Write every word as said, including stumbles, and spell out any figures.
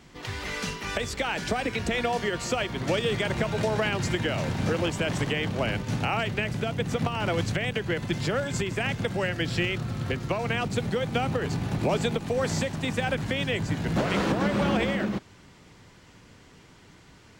Hey, Scott, try to contain all of your excitement, will you? You got a couple more rounds to go, or at least that's the game plan. All right, next up, it's Amato. It's Vandergrift, the Jersey's activewear machine. Been blowing out some good numbers. Was in the four sixties out of Phoenix. He's been running very well here.